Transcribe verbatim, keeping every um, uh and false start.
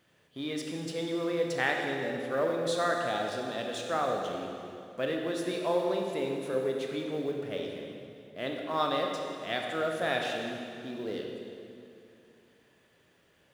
He is continually attacking and throwing sarcasm at astrology, but it was the only thing for which people would pay him, and on it, after a fashion, he lived.